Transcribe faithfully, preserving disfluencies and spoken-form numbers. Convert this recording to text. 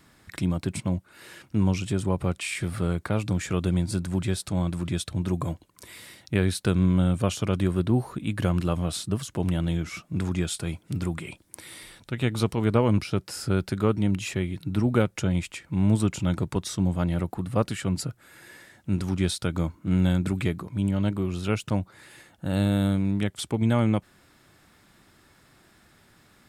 klimatyczną możecie złapać w każdą środę między dwudziestą a dwudziestą drugą. Ja jestem wasz radiowy duch i gram dla was do wspomnianej już dwudziestej drugiej. Tak jak zapowiadałem przed tygodniem, dzisiaj druga część muzycznego podsumowania roku dwa tysiące dwudziestego drugiego. Minionego już zresztą, jak wspominałem na